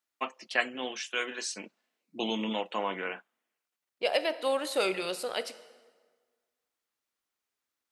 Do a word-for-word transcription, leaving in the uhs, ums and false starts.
vakti kendini oluşturabilirsin bulunduğun ortama göre. Ya evet, doğru söylüyorsun. Açık